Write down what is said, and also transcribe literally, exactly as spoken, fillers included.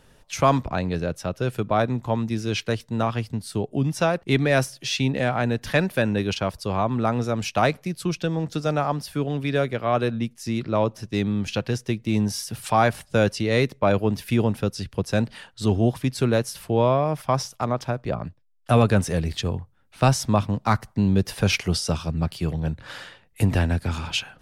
Trump eingesetzt hatte. Für Biden kommen diese schlechten Nachrichten zur Unzeit. Eben erst schien er eine Trendwende geschafft zu haben. Langsam steigt die Zustimmung zu seiner Amtsführung wieder. Gerade liegt sie laut dem Statistikdienst fünfhunderachtunddreißig bei rund vierundvierzig Prozent, so hoch wie zuletzt vor fast anderthalb Jahren. Aber ganz ehrlich, Joe, was machen Akten mit Verschlusssachen-Markierungen in deiner Garage?